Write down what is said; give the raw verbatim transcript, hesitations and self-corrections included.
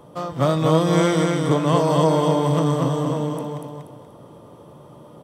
من گناه